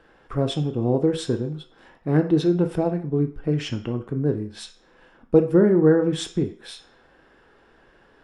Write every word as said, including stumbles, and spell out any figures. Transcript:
present at all their sittings, and is indefatigably patient on committees, but very rarely speaks.